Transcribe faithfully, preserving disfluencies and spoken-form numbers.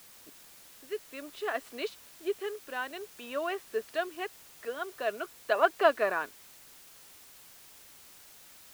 ز تم چھ اس نش یتھین پرانین پی او ایس سسٹم ہیتھ کٲم کرنُک توقع کران۔